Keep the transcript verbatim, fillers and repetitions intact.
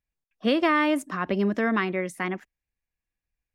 Hey guys, popping in with a reminder to sign up